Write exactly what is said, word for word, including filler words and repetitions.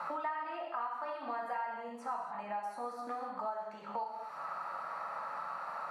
फुलाले आफै मजा लिन्छ भनेर सोच्नु गल्ती हो।